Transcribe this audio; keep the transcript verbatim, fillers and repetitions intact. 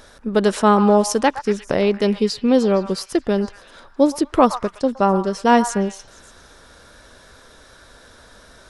But a far more seductive bait than his miserable stipend was the prospect of boundless license.